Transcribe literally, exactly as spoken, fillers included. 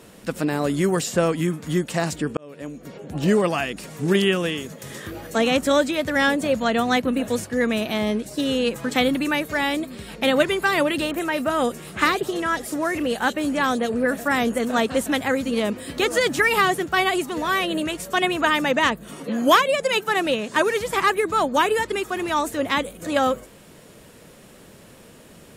the finale, you were so, you, you cast your vote, and you were like, really... Like I told you at the round table, I don't like when people screw me, and he pretended to be my friend, and it would have been fine. I would have gave him my vote had he not sworn to me up and down that we were friends and like this meant everything to him. Get to the jury house and find out he's been lying and he makes fun of me behind my back. Why do you have to make fun of me? I would have just had your vote. Why do you have to make fun of me also and add, you know,